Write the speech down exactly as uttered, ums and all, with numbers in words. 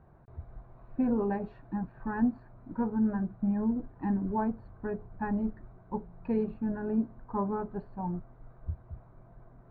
Phil Lesh and Friends, Government Mule, and Widespread Panic occasionally cover the song.